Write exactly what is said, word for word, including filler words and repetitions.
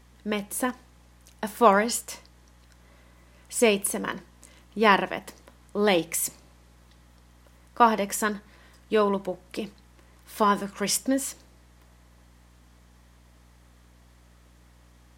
Metsä, a forest. Seitsemän, järvet, lakes. Kahdeksan, joulupukki, Father Christmas.